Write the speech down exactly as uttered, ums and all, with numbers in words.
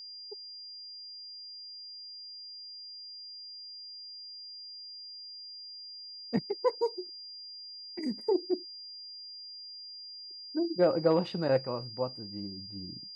Gal- Galocha não era aquelas botas de, de